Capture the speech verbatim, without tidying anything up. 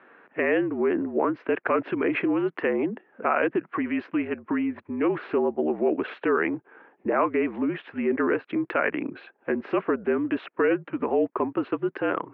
And when once that consummation was attained, I, that previously had breathed no syllable of what was stirring, now gave loose to the interesting tidings, and suffered them to spread through the whole compass of the town.